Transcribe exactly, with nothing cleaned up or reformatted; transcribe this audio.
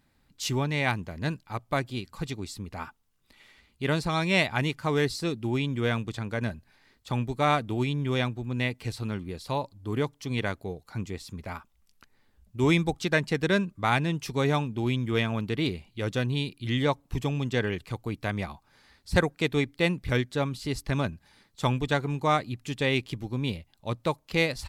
지원해야 한다는 압박이 커지고 있습니다. 이런 상황에 아니카 웰스 노인요양부 장관은 정부가 노인요양 부문의 개선을 위해서 노력 중이라고 강조했습니다. 노인복지단체들은 많은 주거형 노인요양원들이 여전히 인력 부족 문제를 겪고 있다며 새롭게 도입된 별점 시스템은 정부 자금과 입주자의 기부금이 어떻게